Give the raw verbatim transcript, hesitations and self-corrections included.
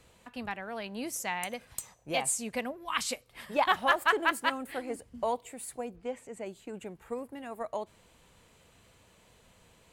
Talking about earlier, and you said yes, it's, you can wash it. Yeah, Halston is known for his ultra suede. This is a huge improvement over ultra.